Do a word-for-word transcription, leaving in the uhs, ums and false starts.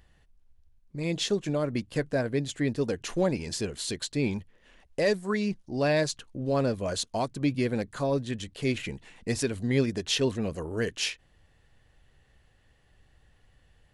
Man, children ought to be kept out of industry until they're twenty instead of sixteen. Every last one of us ought to be given a college education instead of merely the children of the rich.